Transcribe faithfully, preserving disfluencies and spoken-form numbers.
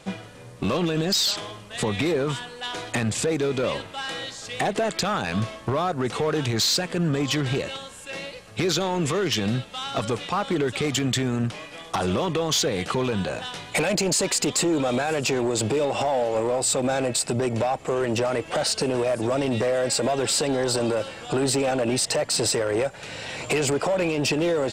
Loneliness, Forgive, and Fado-Do. At that time, Rod recorded his second major hit, his own version of the popular Cajun tune, Allons danser, Colinda. In nineteen sixty-two, my manager was Bill Hall, who also managed the Big Bopper, and Johnny Preston, who had Running Bear and some other singers in the Louisiana and East Texas area. His recording engineer was